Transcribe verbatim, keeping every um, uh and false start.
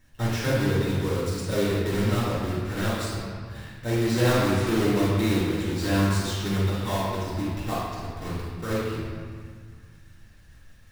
I tremble at these words as though it had been another who had pronounced them. They resound with fury my being, which resounds the string of the harp that has been plucked to the point of breaking.